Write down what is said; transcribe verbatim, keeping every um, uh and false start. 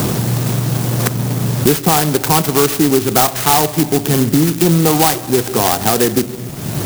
This time the controversy was about how people can be in the right with God, how they be,